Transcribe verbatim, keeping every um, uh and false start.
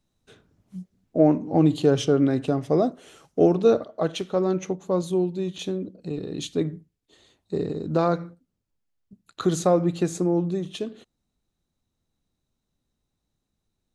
on on iki yaşlarındayken falan. Orada açık alan çok fazla olduğu için e, işte e, daha kırsal bir kesim olduğu için